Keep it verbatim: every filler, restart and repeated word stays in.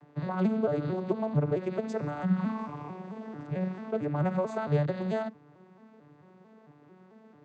Lalu itu untuk memperbaiki pencernaan. Ya, bagaimana kalau seandainya Anda punya